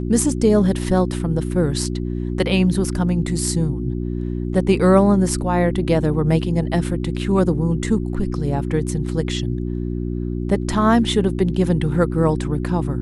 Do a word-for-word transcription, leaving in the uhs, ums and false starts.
Missus Dale had felt from the first that Ames was coming too soon, that the Earl and the Squire together were making an effort to cure the wound too quickly after its infliction, that time should have been given to her girl to recover.